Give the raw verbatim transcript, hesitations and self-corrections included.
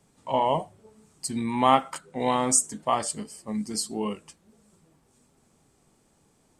or to mark one's departure from this world.